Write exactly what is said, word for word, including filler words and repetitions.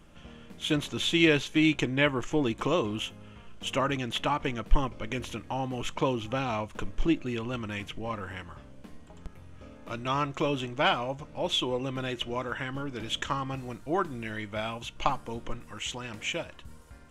Since the C S V can never fully close, starting and stopping a pump against an almost closed valve completely eliminates water hammer. A non-closing valve also eliminates water hammer that is common when ordinary valves pop open or slam shut.